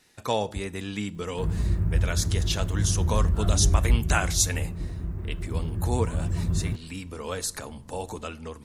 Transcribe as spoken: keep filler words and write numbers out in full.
copie del libro, vedrà schiacciato il suo corpo da spaventarsene, e più ancora se il libro esca un poco dal normale.